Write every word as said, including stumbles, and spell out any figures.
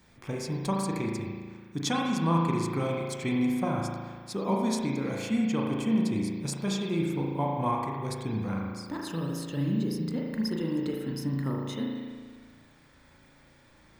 Place intoxicating. The Chinese market is growing extremely fast, so obviously there are huge opportunities, especially for upmarket Western brands. That's rather strange, isn't it, considering the difference in culture?